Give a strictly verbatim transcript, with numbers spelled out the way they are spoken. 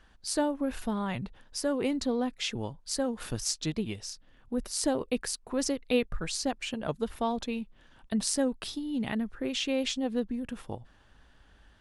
so refined, so intellectual, so fastidious, with so exquisite a perception of the faulty, and so keen an appreciation of the beautiful.